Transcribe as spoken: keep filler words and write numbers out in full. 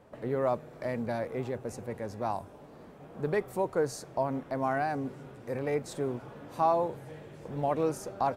Europe and uh, Asia Pacific as well. The big focus on M R M relates to how models are